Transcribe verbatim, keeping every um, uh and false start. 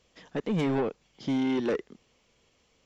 I think he wa- he like